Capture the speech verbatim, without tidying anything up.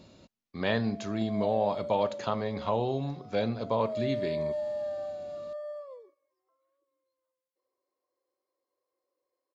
Men dream more about coming home than about leaving.